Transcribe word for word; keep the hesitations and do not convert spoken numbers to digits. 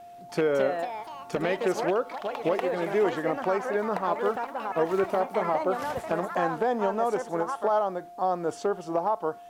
to, to, to make, make this work, work what you're going to do is you're going to place it in the hopper, over the top of the hopper, and, and then you'll notice when it's flat on the, on the surface of the hopper,